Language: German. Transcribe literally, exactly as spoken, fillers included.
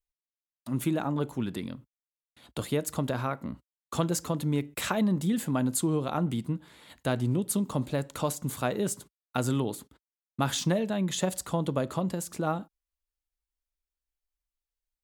Und viele andere coole Dinge. Doch jetzt kommt der Haken. Contest konnte mir keinen Deal für meine Zuhörer anbieten, da die Nutzung komplett kostenfrei ist. Also los. Mach schnell dein Geschäftskonto bei Contest klar.